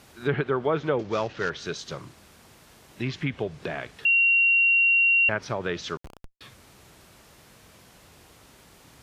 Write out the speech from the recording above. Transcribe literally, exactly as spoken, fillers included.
there, there was no welfare system. These people begged. That's how they survived.